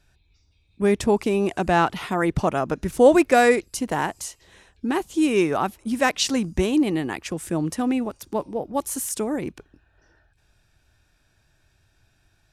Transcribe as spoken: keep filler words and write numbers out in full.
We're talking about Harry Potter. But before we go to that, Matthew, I've, you've actually been in an actual film. Tell me what's, what, what what's the story?